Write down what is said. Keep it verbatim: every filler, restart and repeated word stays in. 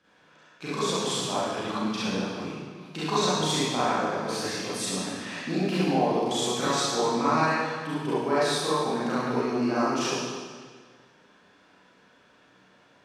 Che cosa posso fare per ricominciare da qui? Che cosa posso imparare da questa situazione? In che modo posso trasformare tutto questo come trampolino di lancio